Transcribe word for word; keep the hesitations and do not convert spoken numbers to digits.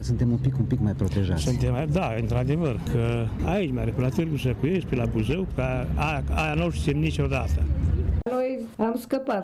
Suntem un pic, un pic mai protejați. Suntem, da, într-adevăr, că aici, mai pe la Târgu Săcuiești, pe la Buzău, că aia, aia nu știm niciodată. Noi am scăpat.